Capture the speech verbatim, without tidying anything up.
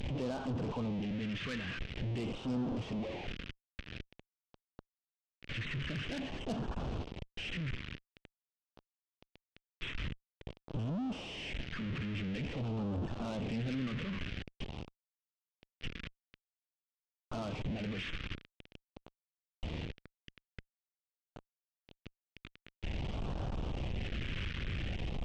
frontera entre Colombia y Venezuela. ¿De quién es el huevo? A ver, ¿tienes algún otro? A ver, dale pues.